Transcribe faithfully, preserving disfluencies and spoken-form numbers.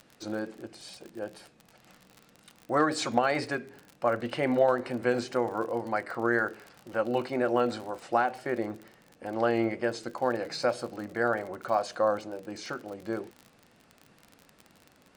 Isn't it? It's, it's we always surmised it, but I became more convinced over, over my career that looking at lenses were flat-fitting and laying against the cornea excessively bearing would cause scars, and that they certainly do.